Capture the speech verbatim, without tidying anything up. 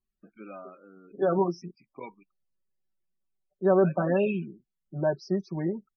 un peu la, euh, yeah, moi aussi. Comme... Il y avait Bayern, Leipzig, oui.